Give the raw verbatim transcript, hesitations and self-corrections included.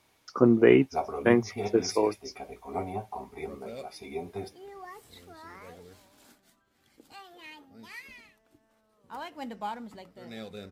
Conveyed thanks to the source. De Colonia comprende las siguientes. I like when the bottom is like this. Nailed in.